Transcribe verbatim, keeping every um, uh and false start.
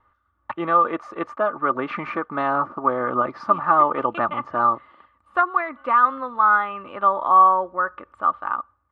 You know, it's it's that relationship math where like somehow it'll balance out. Somewhere down the line, it'll all work itself out.